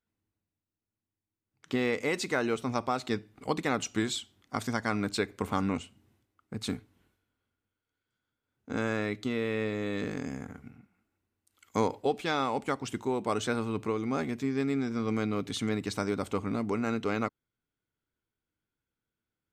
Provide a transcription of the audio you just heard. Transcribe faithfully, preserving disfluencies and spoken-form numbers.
Και έτσι κι αλλιώς, όταν θα πας και ό,τι και να τους πεις, αυτοί θα κάνουν check προφανώς. Έτσι. Ε, και Ό, όποια, όποιο ακουστικό παρουσιάζει αυτό το πρόβλημα, γιατί δεν είναι δεδομένο ότι σημαίνει και στα δύο ταυτόχρονα, μπορεί να είναι το ένα